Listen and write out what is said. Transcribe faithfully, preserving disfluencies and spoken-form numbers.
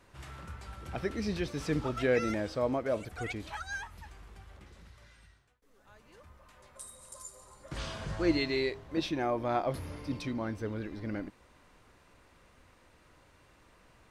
I think this is just a simple journey now, so I might be able to cut it. We did it. Mission over. I was in two minds then whether it was going to make me...